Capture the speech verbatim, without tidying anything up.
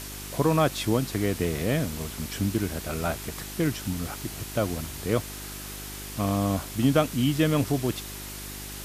코로나 지원책에 대해 좀 준비를 해달라 이렇게 특별 주문을 하기도 했다고 하는데요. 어, 민주당 이재명 후보